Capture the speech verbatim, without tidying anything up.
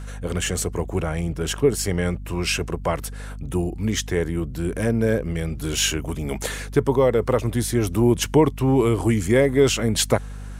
A Renascença procura ainda esclarecimentos por parte do Ministério de Ana Mendes Godinho. Tempo agora para as notícias do desporto. Rui Viegas em destaque.